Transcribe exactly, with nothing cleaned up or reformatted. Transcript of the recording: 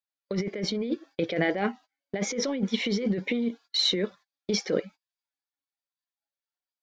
Aux États-Unis et Canada, la saison est diffusée depuis sur History.